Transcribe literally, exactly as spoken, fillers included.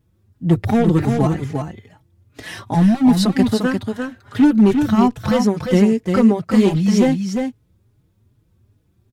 de prendre le voile. En mille neuf cent quatre-vingts, Claude Métra présentait, commentait et lisait